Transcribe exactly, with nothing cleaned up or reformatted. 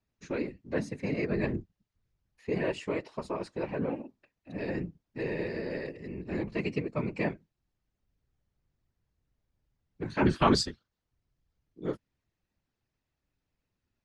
شوية، بس فيها إيه بقى؟ فيها شوية خصائص كده حلوة. آه، آه، أنا قلت لك التي بيكون من كام؟ من من خمسة. خمسة.